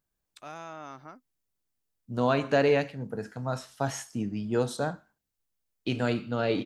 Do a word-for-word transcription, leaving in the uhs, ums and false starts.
Ajá. No hay tarea que me parezca más fastidiosa y no hay, no hay